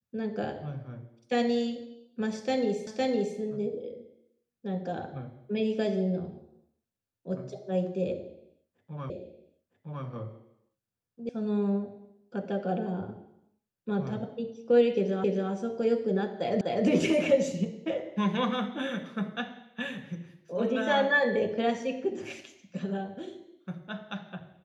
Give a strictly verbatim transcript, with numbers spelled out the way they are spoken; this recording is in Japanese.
なんか、はいはい。下に真下に下に住んはい。でる、なんか、アはい。メリカ人のおっはい。ちゃんがいて、はい。はいはい。で、その方から、まあ、はい。たまに聞こえるけどけど、あそこ良くなったよだよみたいな感じで。そおじさんんななんでクラシックとか聴くから。